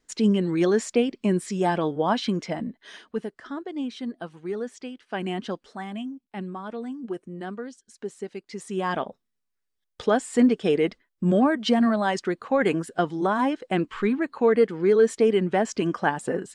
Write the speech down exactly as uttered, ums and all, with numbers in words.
Investing in real estate in Seattle, Washington, with a combination of real estate financial planning and modeling with numbers specific to Seattle, plus syndicated, more generalized recordings of live and pre-recorded real estate investing classes